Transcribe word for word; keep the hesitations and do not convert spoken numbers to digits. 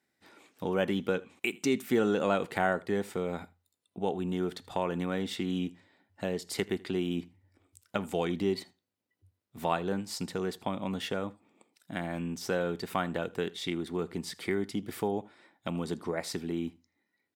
already, but it did feel a little out of character for what we knew of T'Pol anyway. She has typically avoided violence until this point on the show, and so to find out that she was working security before and was aggressively